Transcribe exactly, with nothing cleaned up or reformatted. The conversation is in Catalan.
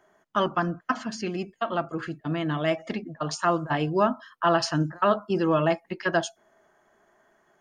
El pantà facilita l'aprofitament elèctric del salt d'aigua a la central hidroelèctrica d'Espot.